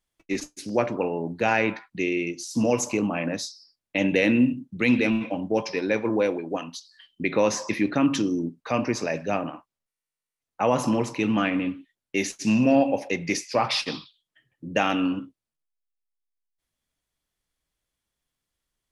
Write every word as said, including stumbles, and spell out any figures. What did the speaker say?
is what will guide the small scale miners and then bring them on board to the level where we want. Because if you come to countries like Ghana, our small scale mining is more of a distraction than